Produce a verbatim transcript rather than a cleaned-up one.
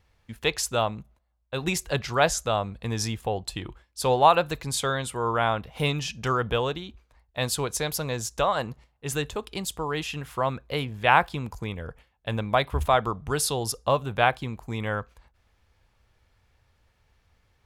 to fix them, at least address them in the Z Fold two. So a lot of the concerns were around hinge durability. And so what Samsung has done is they took inspiration from a vacuum cleaner and the microfiber bristles of the vacuum cleaner